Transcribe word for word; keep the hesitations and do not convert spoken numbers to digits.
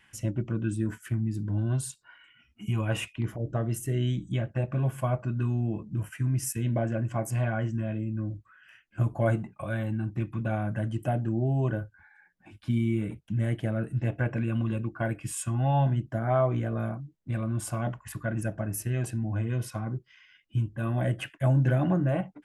sempre produziu filmes bons, e eu acho que faltava isso aí, e até pelo fato do, do filme ser baseado em fatos reais, né, ali no, ocorre é, no tempo da, da ditadura, que, né, que ela interpreta ali a mulher do cara que some e tal, e ela, e ela não sabe se o cara desapareceu, se morreu, sabe? Então, é tipo, é um drama, né?